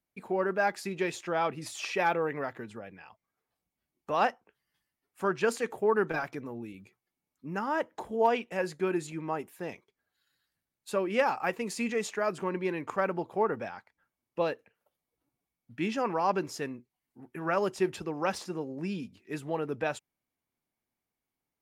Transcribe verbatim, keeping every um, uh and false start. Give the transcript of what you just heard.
quarterback, C J Stroud, he's shattering records right now. But for just a quarterback in the league, not quite as good as you might think. So, yeah, I think C J Stroud's going to be an incredible quarterback. But Bijan Robinson, relative to the rest of the league, is one of the best.